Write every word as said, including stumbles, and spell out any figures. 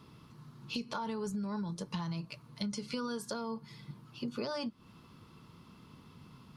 He thought it was normal to panic and to feel as though he really